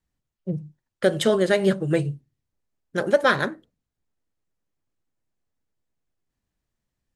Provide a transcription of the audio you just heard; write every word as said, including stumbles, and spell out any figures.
Ừ. Control cái doanh nghiệp của mình nó cũng vất vả lắm.